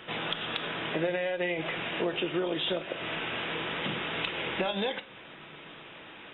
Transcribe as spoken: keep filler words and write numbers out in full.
and then add ink, which is really simple. Now next